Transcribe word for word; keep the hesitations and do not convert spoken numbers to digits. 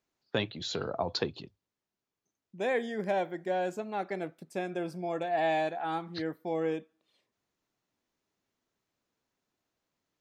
Thank you, sir. I'll take it. There you have it, guys. I'm not going to pretend there's more to add. I'm here for it.